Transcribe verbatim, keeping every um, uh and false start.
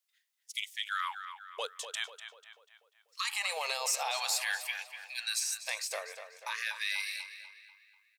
He's gonna figure out what to do. Like anyone else, I was terrified when this thing started. I have a